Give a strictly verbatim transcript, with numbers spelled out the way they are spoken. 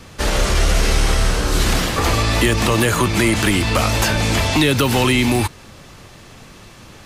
Je to nechutný prípad. Nedovolí mu